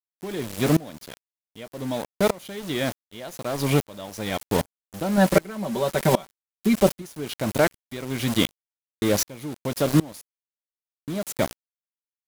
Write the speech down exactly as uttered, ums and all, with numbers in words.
в школе в Вермонте. Я подумал, хорошая идея, я сразу же подал заявку. Данная программа была такова. Ты подписываешь контракт в первый же день. Я скажу хоть одно с немецком,